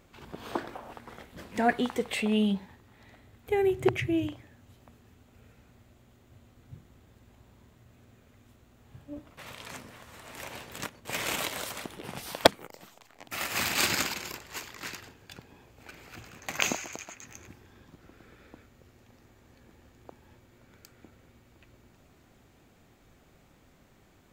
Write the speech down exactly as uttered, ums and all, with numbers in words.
Don't eat the tree. Don't eat the tree.